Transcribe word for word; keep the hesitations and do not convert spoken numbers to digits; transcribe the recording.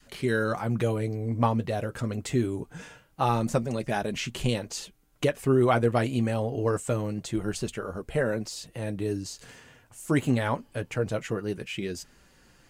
here, I'm going, mom and dad are coming too, um, something like that. And she can't get through either by email or phone to her sister or her parents and is freaking out. It turns out shortly that she is